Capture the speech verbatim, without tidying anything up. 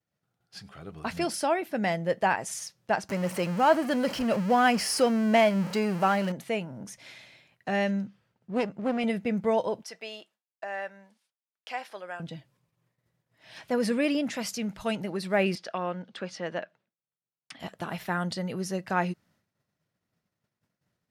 It's incredible. I feel it? sorry for men that that's, that's been the thing. Rather than looking at why some men do violent things, um, w- women have been brought up to be um, careful around you. There was a really interesting point that was raised on Twitter that uh, that I found, and it was a guy who